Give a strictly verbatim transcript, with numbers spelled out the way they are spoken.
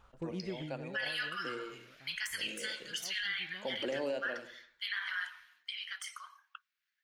Por either we know already complejo de atravesar.